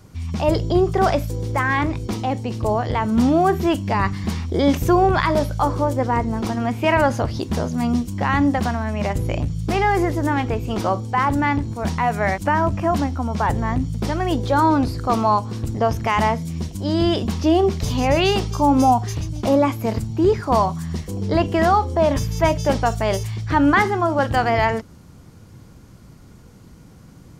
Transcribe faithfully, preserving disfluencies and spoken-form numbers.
El intro es tan épico, la música, el zoom a los ojos de Batman cuando me cierra los ojitos, me encanta cuando me mira así. mil novecientos noventa y cinco, Batman Forever, Val Kilmer como Batman, Tommy Lee Jones como Dos Caras y Jim Carrey como el Acertijo. Le quedó perfecto el papel, jamás hemos vuelto a ver al